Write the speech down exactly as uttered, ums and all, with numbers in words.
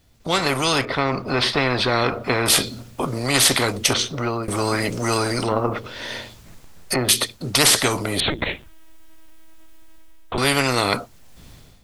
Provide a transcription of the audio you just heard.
One that really come that stands out as music I just really, really, really love is disco music. Believe it or not,